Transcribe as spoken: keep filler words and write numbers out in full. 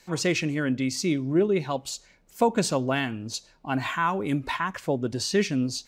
conversation here in D C really helps focus a lens on how impactful the decisions